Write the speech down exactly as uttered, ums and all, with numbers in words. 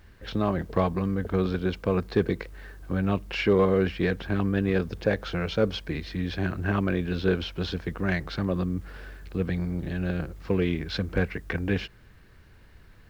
Economic problem because it is polytypic. We're not sure as yet how many of the taxa are subspecies and how many deserve specific rank, some of them living in a fully sympatric condition.